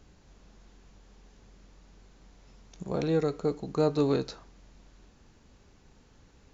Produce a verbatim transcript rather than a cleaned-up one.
валера как угадывает